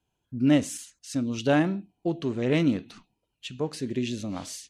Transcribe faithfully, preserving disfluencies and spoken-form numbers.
Днес се нуждаем от уверението, че Бог се грижи за нас.